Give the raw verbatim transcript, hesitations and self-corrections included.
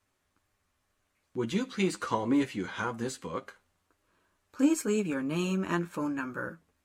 Would you please call me if you have this book? Please leave your name and phone number.